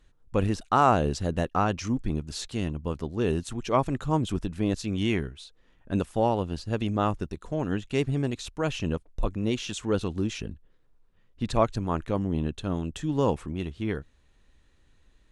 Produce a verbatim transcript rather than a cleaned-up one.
but his eyes had that odd drooping of the skin above the lids which often comes with advancing years, and the fall of his heavy mouth at the corners gave him an expression of pugnacious resolution. He talked to Montgomery in a tone too low for me to hear.